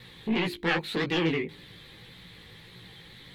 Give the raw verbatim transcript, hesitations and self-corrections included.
He spoke so deeply.